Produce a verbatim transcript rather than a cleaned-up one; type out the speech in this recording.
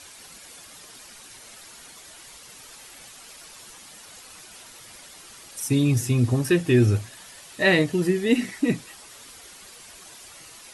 Sim, sim, com certeza. É, inclusive